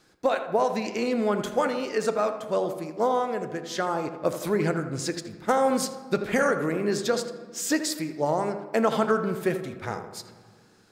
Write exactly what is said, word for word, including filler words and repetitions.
But while the AIM one twenty is about twelve feet long and a bit shy of three hundred sixty pounds, the Peregrine is just six feet long and one hundred fifty pounds.